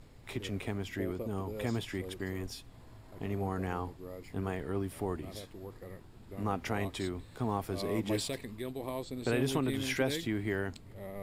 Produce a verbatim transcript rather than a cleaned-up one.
kitchen yeah, chemistry with no chemistry experience anymore now, in my early forties. I'm not trying to come off as ageist, but I just wanted to stress to you here